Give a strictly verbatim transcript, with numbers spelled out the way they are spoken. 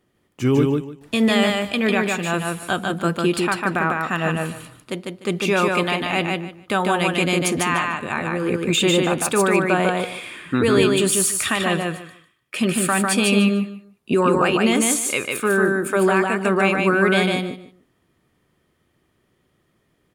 Julie? In the introduction of, of the book, you talk about kind of the, the, the joke, and I, I don't want to get into that. I really appreciated that story, but really just kind of confronting your whiteness, for, for lack of the right word, and